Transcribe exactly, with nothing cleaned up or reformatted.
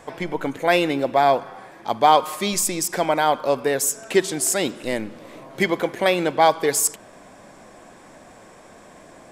People complaining about about feces coming out of their kitchen sink, and people complaining about their skin.